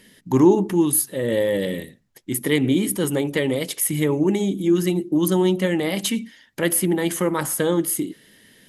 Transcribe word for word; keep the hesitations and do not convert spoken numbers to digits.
Grupos é, extremistas na internet que se reúnem e usem- usam a internet para disseminar informação,